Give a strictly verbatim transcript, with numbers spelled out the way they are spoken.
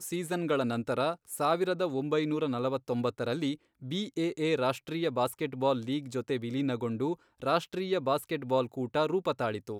ಸೀಸನ್ಗಳ ನಂತರ, ಸಾವಿರದ ಒಂಬೈನೂರ ನಲವತ್ತೊಂಬತ್ತರಲ್ಲಿ, ಬಿಎಎ ರಾಷ್ಟ್ರೀಯ ಬಾಸ್ಕೆಟ್ಬಾಲ್ ಲೀಗ್ ಜೊತೆ ವಿಲೀನಗೊಂಡು ರಾಷ್ಟ್ರೀಯ ಬಾಸ್ಕೆಟ್ಬಾಲ್ ಕೂಟ ರೂಪ ತಾಳಿತು.